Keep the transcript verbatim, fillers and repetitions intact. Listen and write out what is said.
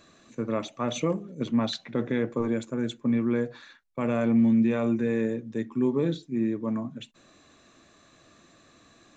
este traspaso. Es más, creo que podría estar disponible para el Mundial de, de Clubes y bueno,